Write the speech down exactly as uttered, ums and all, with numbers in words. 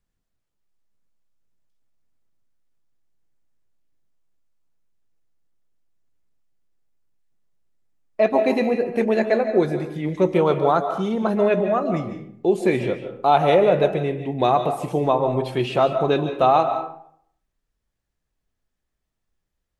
É porque tem muita, tem muito aquela coisa de que um campeão é bom aqui, mas não é bom ali. Ou seja, a rela, dependendo do mapa, se for um mapa muito fechado, quando é lutar.